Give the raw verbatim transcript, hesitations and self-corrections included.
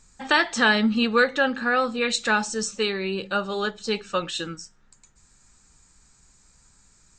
At that time, he worked on Karl Weierstrass's theory of elliptic functions.